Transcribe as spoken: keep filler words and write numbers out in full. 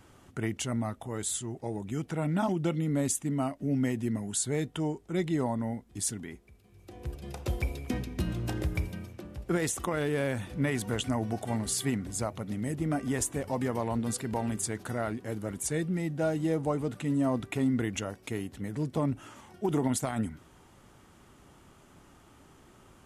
pričama koje su ovog jutra na udarnim mestima u medijima u svetu, regionu i Srbiji. Vest koja je neizbežna u bukvalno svim zapadnim medijima jeste objava londonske bolnice Kralj Edward sedmi da je vojvodkinja od Cambridgea Kate Middleton u drugom stanju.